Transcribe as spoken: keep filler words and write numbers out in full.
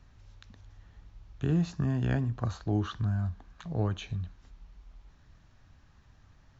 песня я непослушная очень